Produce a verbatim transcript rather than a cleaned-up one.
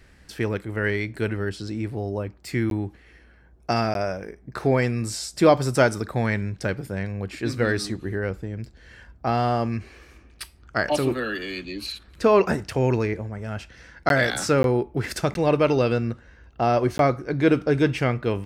feel like a very good versus evil, like two uh, coins, two opposite sides of the coin type of thing, which is mm-hmm. very superhero themed. Um, all right, also so very eighties. Totally, totally. Oh my gosh. All right, yeah. So we've talked a lot about eleven. Uh, we've talked a good a good chunk of